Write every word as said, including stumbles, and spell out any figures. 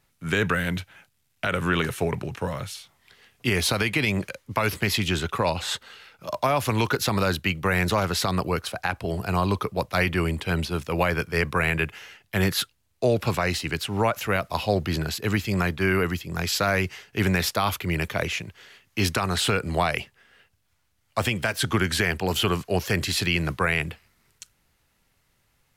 their brand at a really affordable price. Yeah, so they're getting both messages across. I often look at some of those big brands. I have a son that works for Apple, and I look at what they do in terms of the way that they're branded, and it's all pervasive. It's right throughout the whole business. Everything they do, everything they say, even their staff communication is done a certain way. I think that's a good example of sort of authenticity in the brand.